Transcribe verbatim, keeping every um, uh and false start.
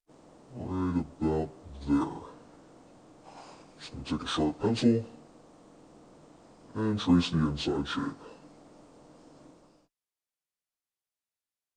right about there. Just going to take a sharp pencil and trace the inside shape.